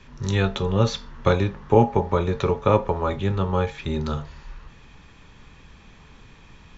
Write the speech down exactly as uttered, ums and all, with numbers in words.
Нет, у нас болит попа, болит рука, помоги нам, Афина.